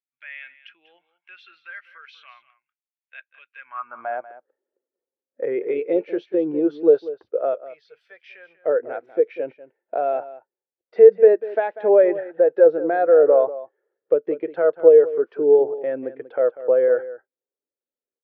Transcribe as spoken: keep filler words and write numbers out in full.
band Tool. This is their first song that put them on the map. A, a interesting, useless uh, piece of fiction, or not fiction, uh, tidbit, factoid that doesn't matter at all. But the guitar player for Tool and the guitar player